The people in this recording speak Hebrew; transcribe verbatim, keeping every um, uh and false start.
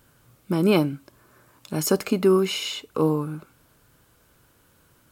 מעניין, לעשות קידוש או